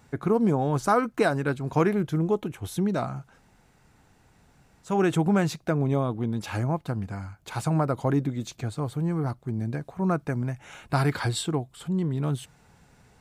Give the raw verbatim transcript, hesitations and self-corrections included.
그러면 싸울 게 아니라 좀 거리를 두는 것도 좋습니다. 서울에 조그만 식당 운영하고 있는 자영업자입니다. 좌석마다 거리두기 지켜서 손님을 받고 있는데 코로나 때문에 날이 갈수록 손님 인원